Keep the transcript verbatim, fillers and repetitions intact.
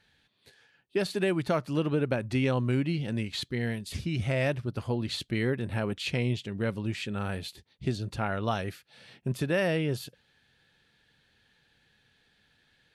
Yesterday, we talked a little bit about D L Moody and the experience he had with the Holy Spirit and how it changed and revolutionized his entire life. And today is